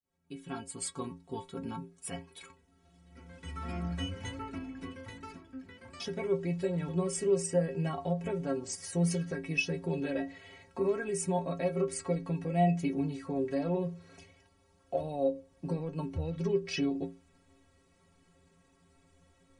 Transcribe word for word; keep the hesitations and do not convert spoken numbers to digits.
i Francuskom kulturnom centru. Naše prvo pitanje odnosilo se na opravdanost susreta Kiša i Kundere. Govorili smo o evropskoj komponenti u njihovom delu, o govornom području